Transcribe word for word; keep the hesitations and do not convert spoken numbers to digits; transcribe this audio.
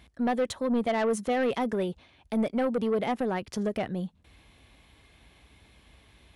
Mother told me that I was very ugly and that nobody would ever like to look at me.